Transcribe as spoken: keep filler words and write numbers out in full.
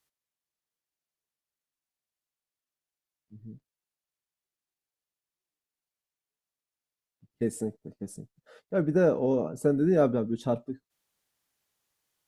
Hı hı. Kesinlikle, kesinlikle. Ya bir de o sen dedin ya abi, abi çarpık